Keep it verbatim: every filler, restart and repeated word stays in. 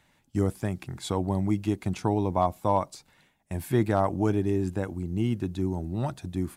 your thinking. So when we get control of our thoughts and figure out what it is that we need to do and want to do